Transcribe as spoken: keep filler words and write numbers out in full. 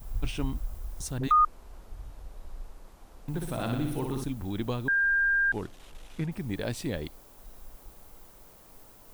വർഷം എൻ്റെ ഫാമിലി ഫോട്ടോസിൽ ഭൂരിഭാഗം എനിക്ക് നിരാശയായി.